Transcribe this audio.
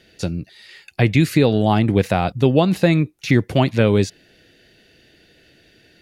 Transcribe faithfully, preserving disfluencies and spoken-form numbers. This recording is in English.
And I do feel aligned with that. The one thing to your point, though, is